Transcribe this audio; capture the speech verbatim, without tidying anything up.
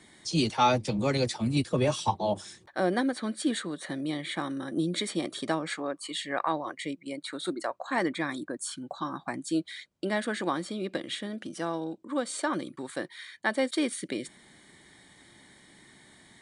季他整个这个成绩特别好。呃，那么从技术层面上呢，您之前也提到说，其实澳网这边球速比较快的这样一个情况啊，环境应该说是王欣瑜本身比较弱项的一部分。那在这次比